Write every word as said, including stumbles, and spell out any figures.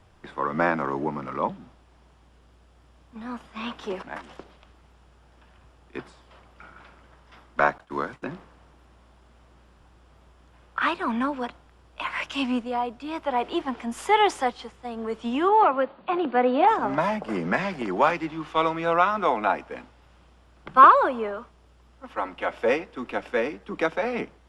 Is for a man or a woman alone? No, thank you. And it's back to Earth, then? I don't know what ever gave you the idea that I'd even consider such a thing with you or with anybody else. Maggie, Maggie, why did you follow me around all night, then? Follow you? From cafe to cafe to cafe.